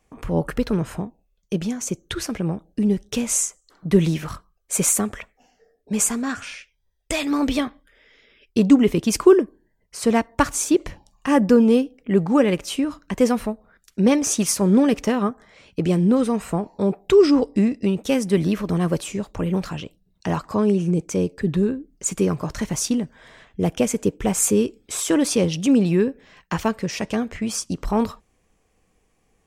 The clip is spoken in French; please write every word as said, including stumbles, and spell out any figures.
pour occuper ton enfant, eh bien c'est tout simplement une caisse de livres. C'est simple, mais ça marche tellement bien. Et double effet qui se coule, cela participe à donner le goût à la lecture à tes enfants. Même s'ils sont non lecteurs, hein, eh bien nos enfants ont toujours eu une caisse de livres dans la voiture pour les longs trajets. Alors quand ils n'étaient que deux, c'était encore très facile. La caisse était placée sur le siège du milieu afin que chacun puisse y prendre